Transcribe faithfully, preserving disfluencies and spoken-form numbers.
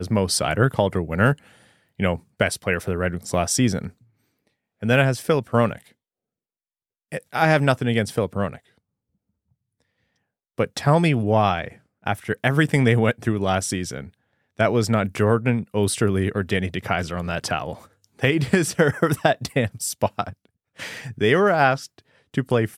as Mo Seider, Calder winner, you know, best player for the Red Wings last season. And then it has Filip Hronek. I have nothing against Filip Hronek. But tell me why, after everything they went through last season, that was not Jordan Oesterle or Danny DeKeyser on that towel. They deserve that damn spot. They were asked to play